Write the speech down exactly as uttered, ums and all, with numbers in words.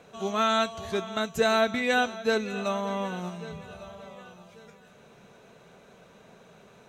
اومد خدمت ابی عبدالله